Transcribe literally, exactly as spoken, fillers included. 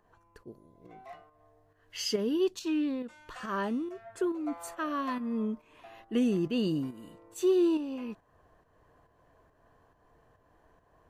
土。谁知盘中餐，粒粒皆